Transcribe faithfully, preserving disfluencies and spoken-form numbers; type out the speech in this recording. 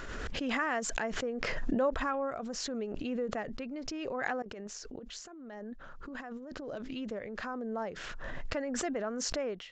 He has, I think, no power of assuming either that dignity or elegance which some men, who have little of either in common life, can exhibit on the stage.